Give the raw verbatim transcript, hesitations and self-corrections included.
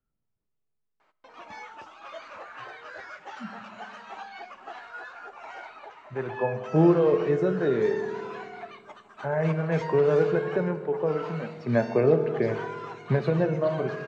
Del Conjuro, es donde... Ay, no me acuerdo. A ver, platícame un poco, a ver si me, si me acuerdo, porque me suena el nombre.